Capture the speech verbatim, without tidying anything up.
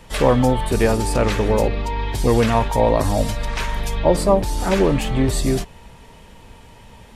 to our move to the other side of the world, where we now call our home. Also, I will introduce you